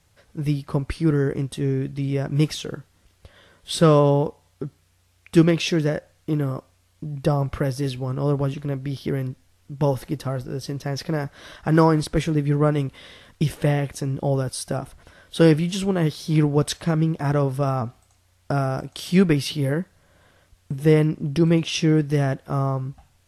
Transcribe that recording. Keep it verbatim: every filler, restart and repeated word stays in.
the computer into the uh, mixer. So do make sure that, you know, don't press this one, otherwise you're going to be hearing both guitars at the same time. It's kind of annoying, especially if you're running effects and all that stuff. So if you just want to hear what's coming out of uh, uh, Cubase here, then do make sure that um,